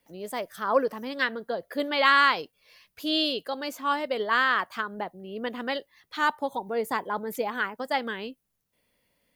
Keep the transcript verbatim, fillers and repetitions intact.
นี้ใส่เขาหรือทำให้งานมันเกิดขึ้นไม่ได้พี่ก็ไม่ชอบให้เบลล่าทำแบบนี้มันทำให้ภาพพจน์ของบริษัทเรามันเสียหายเข้าใจไหม